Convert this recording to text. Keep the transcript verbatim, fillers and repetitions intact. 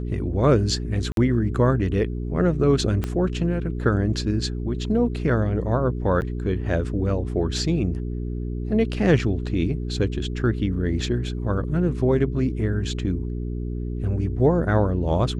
It was, as we regarded it, one of those unfortunate occurrences which no care on our part could have well foreseen, and a casualty, such as turkey raisers, are unavoidably heirs to, and we bore our loss